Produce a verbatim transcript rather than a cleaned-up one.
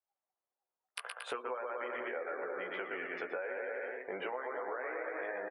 So glad to be together with each of you today, enjoying the rain and